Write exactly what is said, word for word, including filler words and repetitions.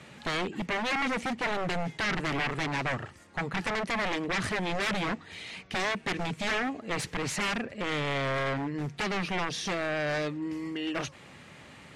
Eh, y podríamos decir que el inventor del ordenador, concretamente del lenguaje binario, que permitió expresar eh, todos los, eh, los